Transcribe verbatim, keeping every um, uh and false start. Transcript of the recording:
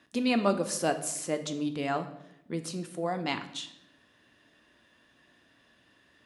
"Give me a mug of suds," said Jimmie Dale, reaching for a match.